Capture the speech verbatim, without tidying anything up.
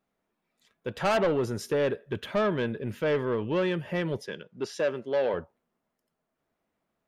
The title was instead determined in favour of William Hamilton, the seventh Lord.